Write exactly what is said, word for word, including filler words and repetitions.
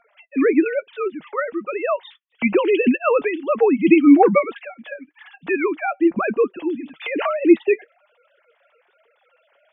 and regular episodes before everybody else. If you donate at an elevated level, you get even more bonus content. A digital copy of my book that will get the T N R any sticker.